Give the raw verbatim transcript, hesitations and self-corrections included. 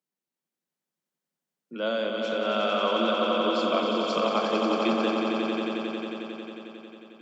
لا يا باشا، انا اقول لك انا الرز بعمله بصراحه حلو جدا جدا.